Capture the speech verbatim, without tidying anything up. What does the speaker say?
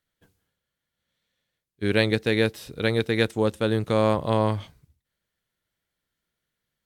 Ő rengeteget, rengeteget volt velünk a, a